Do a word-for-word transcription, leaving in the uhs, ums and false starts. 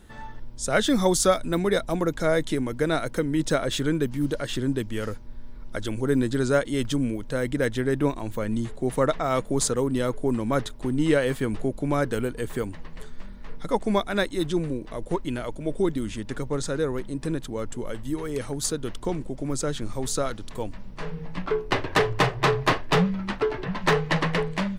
Sashin Hausa na muryar Amurka ke magana akan mita ashirin da biyu da ashirin da biyar. A jamhuriyar Nijar za a iya jin mu ta gidajen rediyon amfani ko fara'a ko sarauniya ko nomad ko niyya F M ko kuma dalol F M. Haka kuma ana iya jin mu a ko'ina a kuma kodayaushe ta kafar sadarwar intanet wato a voa hausa dot com ko kuma sashin hausa dot com.